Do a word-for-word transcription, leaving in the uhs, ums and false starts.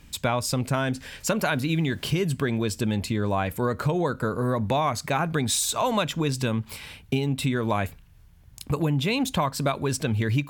spouse sometimes. Sometimes even your kids bring wisdom into your life, or a coworker or a boss. God brings so much wisdom into your life. But when James talks about wisdom here, he